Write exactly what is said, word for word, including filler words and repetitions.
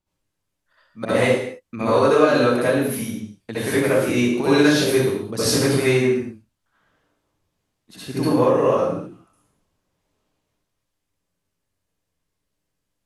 ما هي ما هو ده بقى اللي بتكلم فيه. الفكرة في ايه؟ كل الناس شافته، بس شافته فين؟ شافته بره.